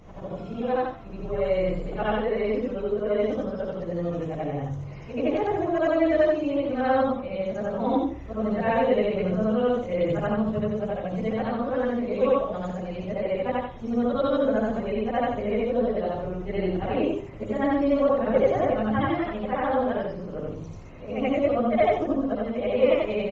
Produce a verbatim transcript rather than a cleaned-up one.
y pues aparte de eso, producto de eso, nosotros tenemos de calidad. En esta segunda vuelta sí he llegado eh, Salomón, comentario de que nosotros eh, estamos supuestos a la camiseta, no solamente que yo, como la camiseta de esta, sino todos los camisetas de de la producción del país, están haciendo cabeza de campaña en cada una de sus provincias. En este contexto, justamente ayer,